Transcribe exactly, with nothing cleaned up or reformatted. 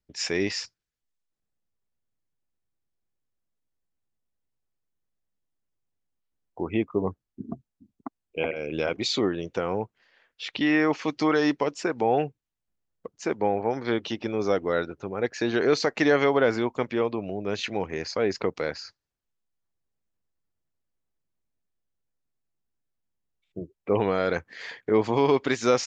vinte e seis. Currículo. É, ele é absurdo. Então, acho que o futuro aí pode ser bom. Pode ser bom. Vamos ver o que que nos aguarda. Tomara que seja. Eu só queria ver o Brasil campeão do mundo antes de morrer. Só isso que eu peço. Tomara. Eu vou precisar